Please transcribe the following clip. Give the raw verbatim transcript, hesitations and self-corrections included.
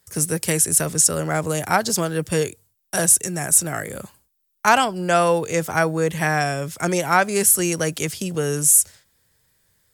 because the case itself is still unraveling. I just wanted to put us in that scenario. I don't know if I would have, I mean, obviously, like, if he was